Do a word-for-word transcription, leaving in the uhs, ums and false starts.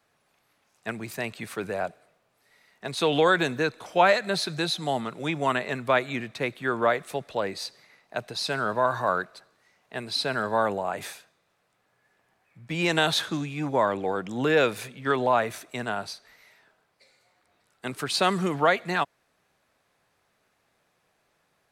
And we thank you for that. And so, Lord, in the quietness of this moment, we want to invite you to take your rightful place at the center of our heart and the center of our life. Be in us who you are, Lord. Live your life in us. And for some who right now